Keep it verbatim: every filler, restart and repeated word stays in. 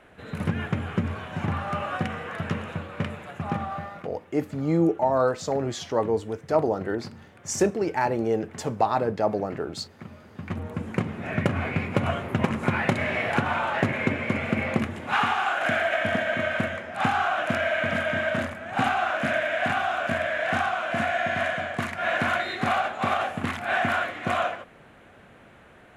If you are someone who struggles with double unders, simply adding in Tabata double unders